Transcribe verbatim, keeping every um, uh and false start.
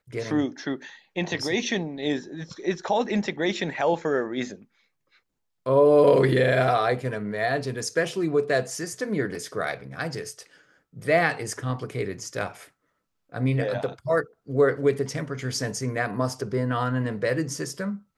getting true, true. Integration is it's it's called integration hell for a reason. Oh yeah, I can imagine, especially with that system you're describing. I just that is complicated stuff. I mean, uh, the Yeah. part where with the temperature sensing that must have been on an embedded system.